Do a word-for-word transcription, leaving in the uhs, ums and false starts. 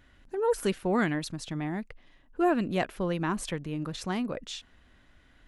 They're mostly foreigners, Mister Merrick, who haven't yet fully mastered the English language.